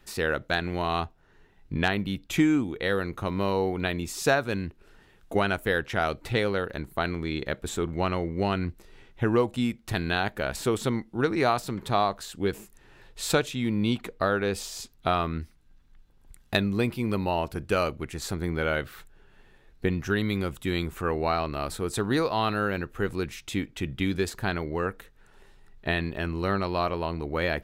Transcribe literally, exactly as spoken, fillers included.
Sarah Benoit, ninety-two, Aaron Comeau, ninety-seven, Gwenna Fairchild-Taylor, and finally, episode one oh one, Hiroki Tanaka. So some really awesome talks with such unique artists, um, and linking them all to Doug, which is something that I've been dreaming of doing for a while now. So it's a real honor and a privilege to to do this kind of work and and learn a lot along the way. I